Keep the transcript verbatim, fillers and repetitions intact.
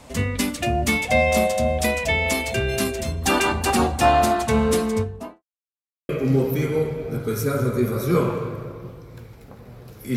Un motivo de especial satisfacción.